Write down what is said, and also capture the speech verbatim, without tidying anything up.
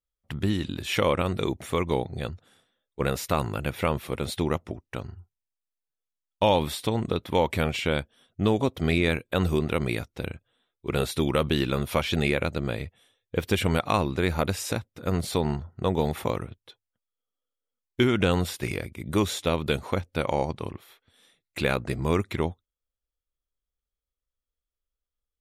bil körande uppför gången och den stannade framför den stora porten. Avståndet var kanske något mer än hundra meter och den stora bilen fascinerade mig eftersom jag aldrig hade sett en sån någon gång förut. Ur den steg Gustav den sjätte Adolf, klädd i mörk rock